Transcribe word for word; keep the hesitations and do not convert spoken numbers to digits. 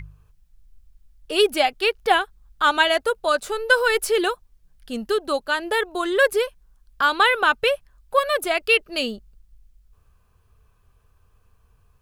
এই জ্যাকেটটা আমার এত পছন্দ হয়েছিল কিন্তু দোকানদার বলল যে আমার মাপে কোনও জ্যাকেট নেই।